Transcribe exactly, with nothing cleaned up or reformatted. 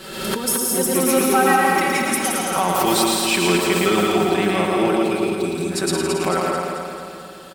А fost și voi fi lămudriva oricui cuvinte să-ți